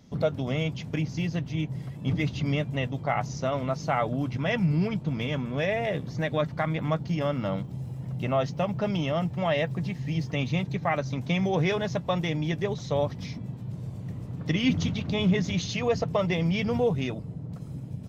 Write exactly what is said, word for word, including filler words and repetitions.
está doente, precisa de investimento na educação, na saúde, mas é muito mesmo, não é esse negócio de ficar maquiando, não. Porque nós estamos caminhando para uma época difícil. Tem gente que fala assim, quem morreu nessa pandemia deu sorte. Triste de quem resistiu a essa pandemia e não morreu.